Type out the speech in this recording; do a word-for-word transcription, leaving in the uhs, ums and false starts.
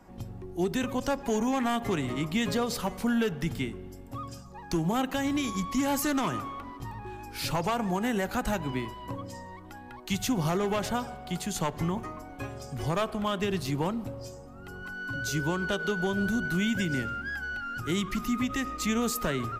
ওদের কথা পরোয়া না করে এগিয়ে যাও সাফল্যের দিকে। তোমার কাহিনী ইতিহাসে নয়, সবার মনে লেখা থাকবে। কিছু ভালোবাসা, কিছু স্বপ্ন ভরা তোমাদের জীবন। জীবনটা তো বন্ধু দুই দিনের, এই পৃথিবীতে চিরস্থায়ী।